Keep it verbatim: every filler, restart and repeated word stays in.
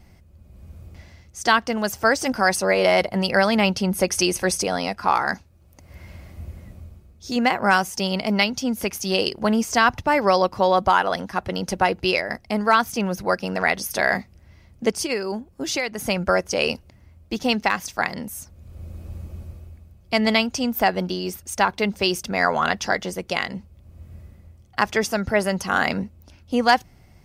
Stockton was first incarcerated in the early nineteen sixties for stealing a car. He met Rothstein in nineteen sixty-eight when he stopped by Rolla-Cola Bottling Company to buy beer, and Rothstein was working the register. The two, who shared the same birth date, became fast friends. In the nineteen seventies, Stockton faced marijuana charges again. After some prison time, he left